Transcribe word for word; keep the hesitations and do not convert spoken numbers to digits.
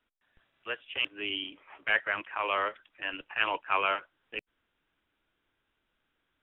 let's change the background color and the panel color.